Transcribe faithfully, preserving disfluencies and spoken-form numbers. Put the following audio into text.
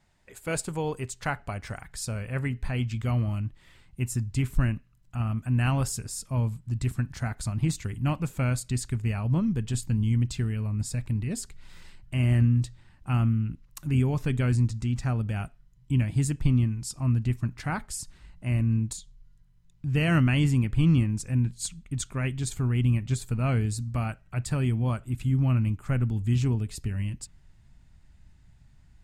first of all, it's track by track. So every page you go on, it's a different um, analysis of the different tracks on History. Not the first disc of the album, but just the new material on the second disc. And um, the author goes into detail about, you know, his opinions on the different tracks, and they're amazing opinions, and it's it's great just for reading it just for those. But I tell you what, if you want an incredible visual experience,